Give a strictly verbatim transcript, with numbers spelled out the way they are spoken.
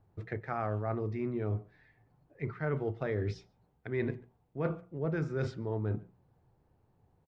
Kaká, Ronaldinho, incredible players. I mean, what what is this moment